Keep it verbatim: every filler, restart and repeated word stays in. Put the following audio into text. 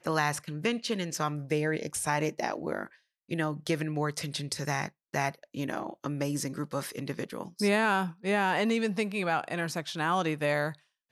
the last convention. And so I'm very excited that we're, you know, giving more attention to that, that, you know, amazing group of individuals. Yeah. Yeah. And even thinking about intersectionality there,